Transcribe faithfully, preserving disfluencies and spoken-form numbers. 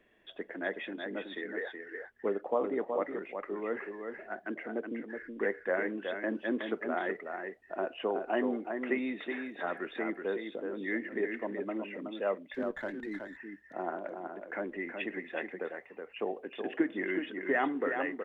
connections in this area, where the quality of water is poor, uh, intermittent breakdowns in, in supply. Uh, so I'm pleased to have received this, and usually it's from the Minister himself to the county, uh, county Chief Executive. So it's, it's good news. The Amber Light